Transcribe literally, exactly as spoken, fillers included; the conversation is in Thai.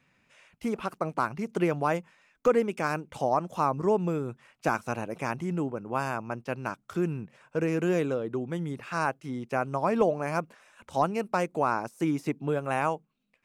ที่พรรคต่างๆที่เตรียมไว้ก็ได้มีการถอนความร่วมมือจากสถานการณ์ที่ดูเหมือนว่ามันจะหนักขึ้นเรื่อยๆเลยดูไม่มีท่าทีจะน้อยลงนะครับถอนกันไปกว่าสี่สิบเมืองแล้ว